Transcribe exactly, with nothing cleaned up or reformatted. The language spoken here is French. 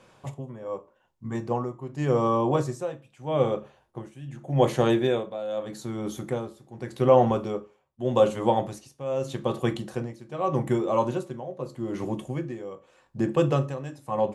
je trouve, mais, euh, mais dans le côté, euh, ouais, c'est ça. Et puis, tu vois, euh, comme je te dis, du coup, moi, je suis arrivé euh, bah, avec ce, ce, cas, ce contexte-là en mode, euh, bon, bah, je vais voir un peu ce qui se passe, je sais pas trop avec qui traîner, et cetera. Donc, euh, alors, déjà, c'était marrant parce que je retrouvais des, euh, des potes d'internet. Enfin, alors,